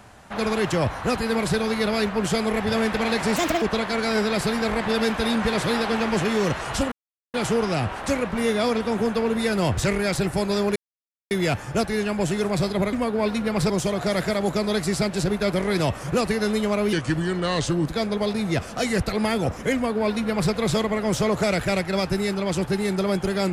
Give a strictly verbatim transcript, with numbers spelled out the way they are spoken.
Derecho, la tiene Marcelo Díaz, va impulsando rápidamente para Alexis. Gusta la carga desde la salida, rápidamente limpia la salida con Jambo Seyur. Sobre la zurda, se repliega ahora el conjunto boliviano. Se rehace el fondo de Bolivia. La tiene Jambo Seyur más atrás para el mago Valdivia, más atrás, solo cara a cara buscando a Alexis Sánchez, evita el terreno. La tiene el niño maravilla, que bien la hace buscando al Valdivia. Ahí está el mago, el mago Valdivia más atrás ahora para Gonzalo Jara. Jara que la va teniendo, la va sosteniendo, la va entregando.